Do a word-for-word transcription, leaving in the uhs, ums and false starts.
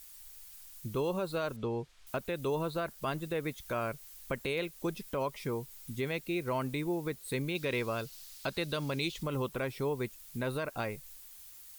ਦੋ ਹਜ਼ਾਰ ਦੋ ਅਤੇ ਦੋ ਹਜ਼ਾਰ ਪੰਜ ਦੇ ਵਿਚਕਾਰ, ਪਟੇਲ ਕੁਝ ਟਾਕ ਸ਼ੋਅ ਜਿਵੇਂ ਕਿ ਰੌਨਡਿਵੂ ਵਿਦ ਸਿਮੀ ਗਰੇਵਾਲ ਅਤੇ ਦ ਮਨੀਸ਼ ਮਲਹੋਤਰਾ ਸ਼ੋਅ ਵਿੱਚ ਨਜ਼ਰ ਆਏ।